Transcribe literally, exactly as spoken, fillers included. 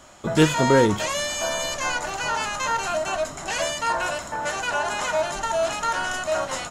This is the bridge.